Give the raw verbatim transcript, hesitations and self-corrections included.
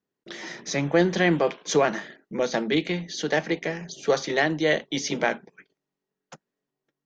Se encuentra en Botsuana, Mozambique, Sudáfrica, Suazilandia y Zimbabue.